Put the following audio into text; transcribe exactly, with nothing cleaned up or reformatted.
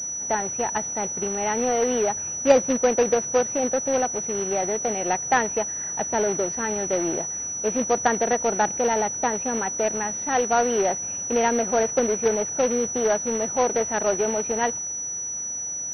lactancia hasta el primer año de vida y el cincuenta y dos por ciento tuvo la posibilidad de tener lactancia hasta los dos años de vida. Es importante recordar que la lactancia materna salva vidas, genera mejores condiciones cognitivas, un mejor desarrollo emocional.